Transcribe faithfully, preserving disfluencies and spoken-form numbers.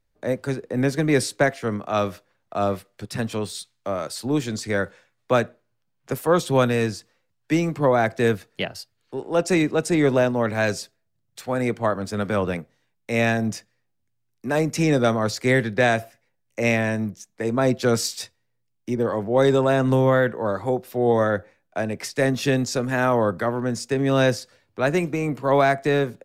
because and there's going to be a spectrum of of potential uh, solutions here. But the first one is being proactive. Yes. Let's say let's say your landlord has twenty apartments in a building, and nineteen of them are scared to death, and they might just either avoid the landlord or hope for an extension somehow or government stimulus. But I think being proactive